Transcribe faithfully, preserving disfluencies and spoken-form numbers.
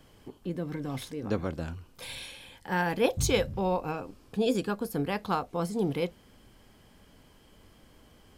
i dobrodošli vam. Dobar dan. A, reč je o a, knjizi, kako sam rekla, posljednjim rečima